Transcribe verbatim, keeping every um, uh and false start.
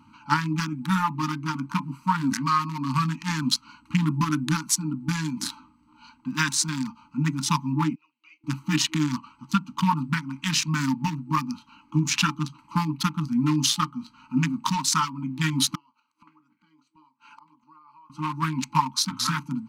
I ain't got a girl, but I got a couple friends. Mine on a hundred M's, peanut butter guts in the bins. The X L, a nigga talking weight, the fish scale. I took the corners back like Ishmael, both brothers. Goose chuckers, chrome tuckers, they known suckers. A nigga courtside when the game started. I'm a grind hard to the range park, six after the